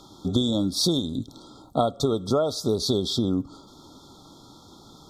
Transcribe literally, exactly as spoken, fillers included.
D N C uh, to address this issue.